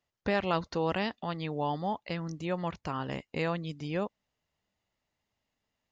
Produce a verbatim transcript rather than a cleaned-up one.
Per l'autore ogni uomo è un dio mortale e ogni dio